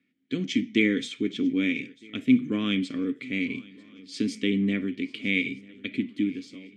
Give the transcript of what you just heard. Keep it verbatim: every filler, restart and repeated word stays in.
Don't you dare switch away. I think rhymes are okay. Since they never decay, I could do this all